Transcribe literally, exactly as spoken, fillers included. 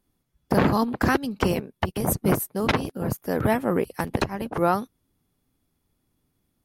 The homecoming game begins with Snoopy as the referee and Charlie Brown.